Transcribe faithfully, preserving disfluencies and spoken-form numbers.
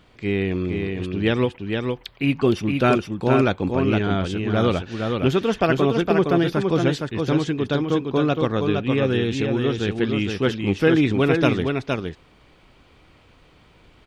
que, que estudiarlo, estudiarlo y consultar, y consultar con la compañía, con la compañía aseguradora. aseguradora. Nosotros, para Nosotros, conocer para cómo están estas cosas, cosas, estamos en contacto, estamos en contacto con la Corralería de Seguros de Félix Suescun. Félix, buenas tardes. Buenas tardes.